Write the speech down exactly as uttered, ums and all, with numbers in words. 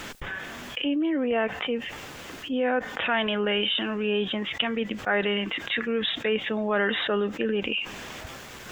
Amine-reactive biotinylation reagents can be divided into two groups based on water solubility.